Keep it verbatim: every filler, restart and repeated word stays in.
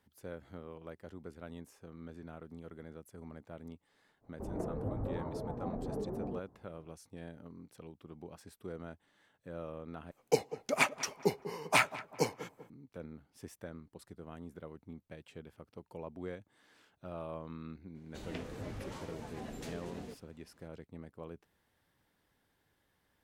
Lékařů bez hranic, mezinárodní organizace humanitární Médecins Sans Frontières. My jsme tam přes třicet let, vlastně celou tu dobu asistujeme na ten systém poskytování zdravotní péče de facto kolabuje. Um, neplní tu funkci, kterou by měl z hlediska, řekněme, kvality.